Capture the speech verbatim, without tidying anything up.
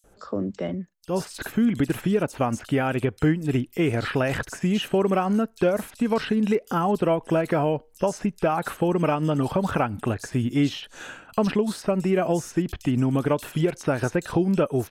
kommt dann. Dass das Gefühl bei der vierundzwanzigjährigen Bündnerin eher schlecht war vor dem Rennen, dürfte wahrscheinlich auch daran gelegen haben, dass sie Tage vor dem Rennen noch am Kränkeln war. Am Schluss haben ihr als siebte nur gerade vierzehn Sekunden auf